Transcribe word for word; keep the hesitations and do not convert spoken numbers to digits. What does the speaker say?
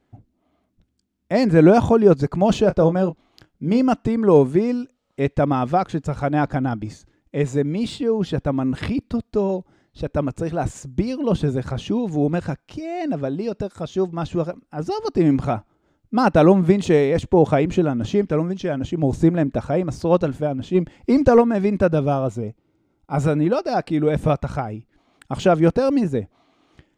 אין, זה לא יכול להיות. זה כמו שאתה אומר, מי מתאים להוביל את המאבק של צרכני הקנאביס? איזה מישהו שאתה מנחית אותו, שאתה צריך להסביר לו שזה חשוב, והוא אומר לך, כן, אבל לי יותר חשוב משהו אחר. עזוב אותי ממך. מה, אתה לא מבין שיש פה חיים של אנשים? אתה לא מבין שאנשים הורסים להם את החיים, עשרות אלפי אנשים? אם אתה לא מבין את הדבר הזה, אז אני לא יודע כאילו איפה אתה חי. עכשיו, יותר מזה,